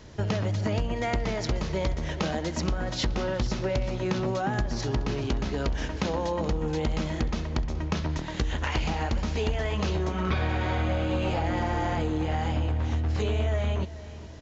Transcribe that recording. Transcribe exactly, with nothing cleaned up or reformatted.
of everything that lives within, but it's much worse where you are, so will you go for it? I have a feeling you might, feeling